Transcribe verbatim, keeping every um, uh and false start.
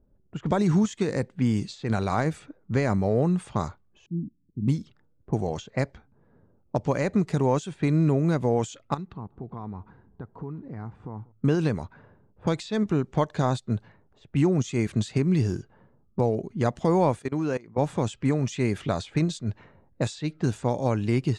Du skal bare lige huske, at vi sender live hver morgen fra syv til ni på vores app. Og på appen kan du også finde nogle af vores andre programmer, der kun er for medlemmer. For eksempel podcasten Spionchefens Hemmelighed, hvor jeg prøver at finde ud af, hvorfor spionchef Lars Findsen er sigtet for at lække